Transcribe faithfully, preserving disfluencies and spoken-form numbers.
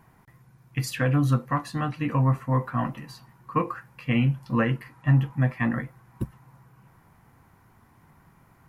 It straddles approximately over four counties: Cook, Kane, Lake, and McHenry.